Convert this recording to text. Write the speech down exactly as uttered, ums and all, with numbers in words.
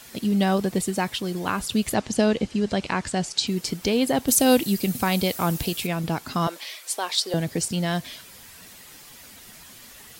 let you know that this is actually last week's episode. If you would like access to today's episode, you can find it on patreon.com slash Sedona Christina.